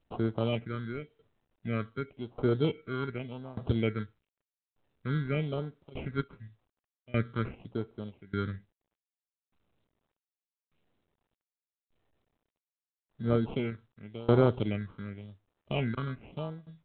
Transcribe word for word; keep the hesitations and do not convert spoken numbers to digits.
falan filan diye muhabbet geçiyordu. Oradan onu hatırladım. O yüzden ben taşıdık arkadaşlık okyanus ediyorum. Ya şey, doğru hatırlamışsın o zaman. Tamam, ben şu an